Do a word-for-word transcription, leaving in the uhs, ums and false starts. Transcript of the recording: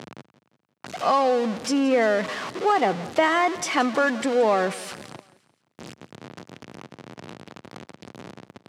Oh dear, what a bad-tempered dwarf.